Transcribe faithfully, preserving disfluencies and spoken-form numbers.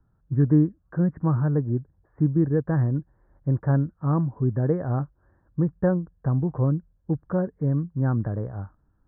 ᱡᱩᱫᱤ ᱠᱟᱹᱪ ᱢᱟᱦᱟ ᱞᱟᱹᱜᱤᱫ ᱥᱤᱵᱤᱨ ᱨᱮ ᱛᱟᱦᱮᱱ, ᱮᱱᱠᱷᱟᱱ ᱟᱢ ᱦᱩᱭ ᱫᱟᱲᱮᱭᱟᱜᱼᱟ ᱢᱤᱫᱴᱟᱝ ᱛᱟᱸᱵᱩ ᱠᱷᱚᱱ ᱩᱯᱠᱟᱹᱨ ᱮᱢ ᱧᱟᱢ ᱫᱟᱲᱮᱭᱟᱜᱼᱟ ᱾